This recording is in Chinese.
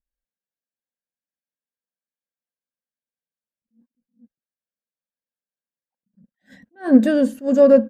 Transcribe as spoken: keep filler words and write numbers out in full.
那你就是苏州的